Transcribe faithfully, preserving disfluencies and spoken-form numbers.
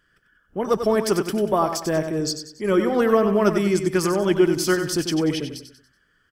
One of the points of a toolbox deck is, you know, you only run one of these because they're only good in certain situations.